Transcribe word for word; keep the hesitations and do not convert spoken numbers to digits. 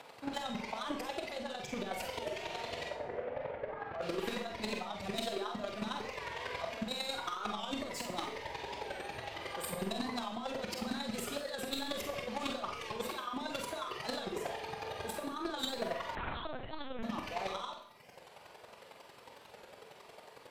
पान खा के पैदल अच्छू जा सकते हैं। और दूसरी बात, मेरी बात हमेशा याद रखना, अपने आमाल को अच्छा बना। उस बंदे ने अपने आमाल को अच्छा बनाया जिसकी वजह से अल्लाह ने उसको कबूल करा, उसके आमाल उसका अल्लाह के साथ, उसका मामला अल्लाह के साथ। आप